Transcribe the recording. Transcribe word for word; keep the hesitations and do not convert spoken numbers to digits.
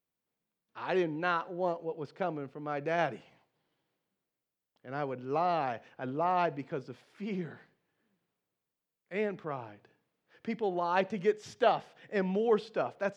I did not want what was coming from my daddy. And I would lie. I lied because of fear and pride. People lie to get stuff and more stuff. That's